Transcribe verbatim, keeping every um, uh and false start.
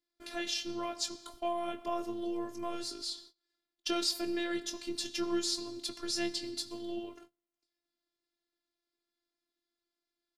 Location rights required by the law of Moses. Joseph and Mary took him to Jerusalem to present him to the Lord.